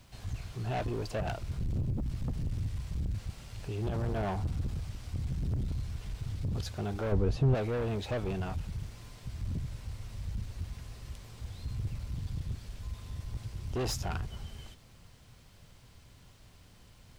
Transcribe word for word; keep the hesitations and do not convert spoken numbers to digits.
I'm happy with that. Because you never know what's going to go, but it seems like everything's heavy enough. This time.